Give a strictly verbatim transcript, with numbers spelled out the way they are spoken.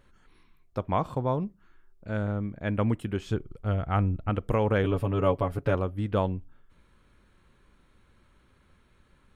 Dat mag gewoon. Um, en dan moet je dus uh, aan, aan de ProRailer van Europa vertellen wie dan